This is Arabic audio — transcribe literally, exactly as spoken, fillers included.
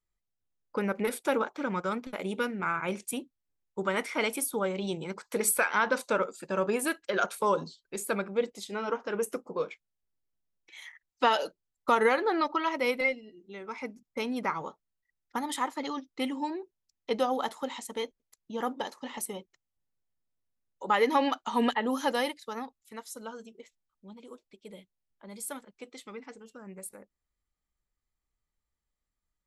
كنا بنفطر وقت رمضان تقريبا مع عيلتي وبنات خالاتي الصغيرين. يعني كنت لسه قاعده في تر... في ترابيزه الاطفال، لسه ما كبرتش ان انا اروح ترابيزه الكبار. فقررنا ان كل واحد هيدعي لواحد تاني دعوه. فانا مش عارفه ليه قلت لهم ادعوا ادخل حسابات، يا رب ادخل حسابات. وبعدين هم هم قالوها دايركت، وانا في نفس اللحظه دي وقفت، وانا ليه قلت كده؟ انا لسه ما اتاكدتش ما بين حسابات وهندسه.